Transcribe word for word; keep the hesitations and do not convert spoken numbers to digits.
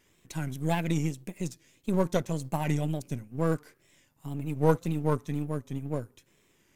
times gravity. His, his, he worked out till his body almost didn't work. Um, and he worked and he worked and he worked and he worked.